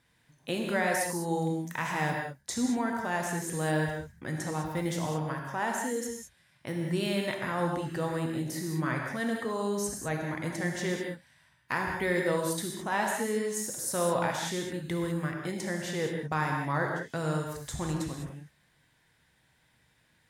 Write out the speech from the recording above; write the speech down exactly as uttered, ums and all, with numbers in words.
in grad school. I have two more classes left until I finish all of my classes. And then I'll be going into my clinicals, like my internship, after those two classes. So I should be doing my internship by March of twenty twenty.